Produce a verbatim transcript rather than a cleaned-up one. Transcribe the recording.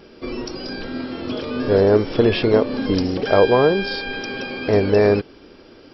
Here I am finishing up the outlines, and then